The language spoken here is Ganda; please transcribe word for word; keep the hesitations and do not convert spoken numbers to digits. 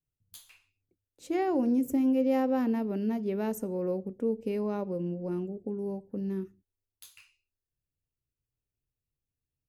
Kyewuunyisa engeri abaana bonna gye baasobola okutuuka ewaabwe mu bwangu ku Lwokuna.